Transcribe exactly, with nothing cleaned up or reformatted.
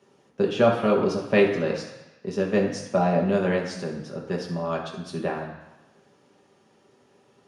That Joffre was a fatalist is evinced by another instance of this march in Sudan.